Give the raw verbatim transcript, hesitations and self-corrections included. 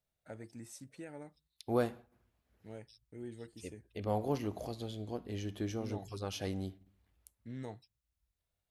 Avec les six pierres là? Ouais. Ouais, oui, oui, je vois qui Et, c'est. et ben en gros, je le croise dans une grotte et je te jure, je Non, croise un shiny. non.